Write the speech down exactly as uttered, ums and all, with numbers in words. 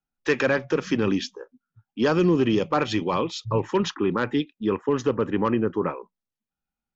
té caràcter finalista i ha de nodrir a parts iguals el fons climàtic i el fons de patrimoni natural.